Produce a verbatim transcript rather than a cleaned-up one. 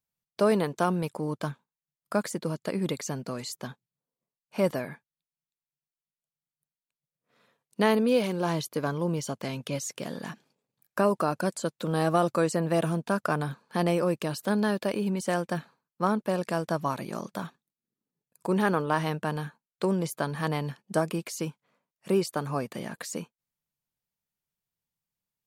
Toinen tammikuuta kaksituhattayhdeksäntoista. Heather. Näen miehen lähestyvän lumisateen keskellä. Kaukaa katsottuna ja valkoisen verhon takana hän ei oikeastaan näytä ihmiseltä, vaan pelkältä varjolta. Kun hän on lähempänä, tunnistan hänen Dougiksi, riistanhoitajaksi.